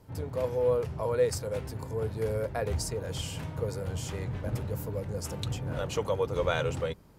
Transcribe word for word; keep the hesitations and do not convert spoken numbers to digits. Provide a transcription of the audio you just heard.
Ahol, ahol észrevettük, hogy elég széles közönség be tudja fogadni azt, amit csinál. Nem sokan voltak a városban.